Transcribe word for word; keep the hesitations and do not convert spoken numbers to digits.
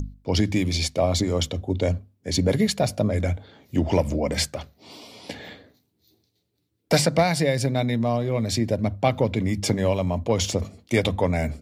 positiivisista asioista, kuten esimerkiksi tästä meidän juhlavuodesta. Tässä pääsiäisenä niin mä oon iloinen siitä, että mä pakotin itseni olemaan poissa tietokoneen